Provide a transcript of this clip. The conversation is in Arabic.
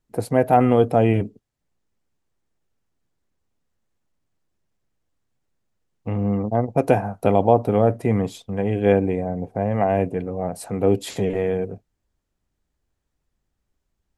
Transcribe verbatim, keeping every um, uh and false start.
انت سمعت عنه ايه طيب؟ مم، انا فاتح طلبات دلوقتي مش لاقيه غالي، يعني فاهم، عادي اللي هو سندوتش